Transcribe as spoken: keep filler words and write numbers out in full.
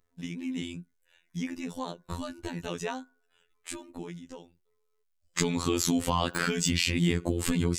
零零零，一个电话宽带到家。中国移动。中核苏发科技实业股份有限